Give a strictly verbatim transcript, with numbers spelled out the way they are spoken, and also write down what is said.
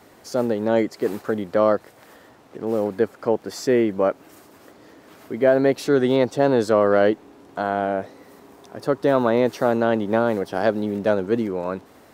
Sunday night, it's getting pretty dark, getting a little difficult to see, but we got to make sure the antenna is all right. Uh, I took down my Antron ninety-nine, which I haven't even done a video on.